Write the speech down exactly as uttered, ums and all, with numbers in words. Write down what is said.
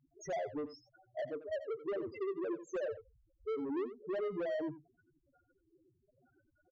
charges of the twenty-two said in Luke twenty-one,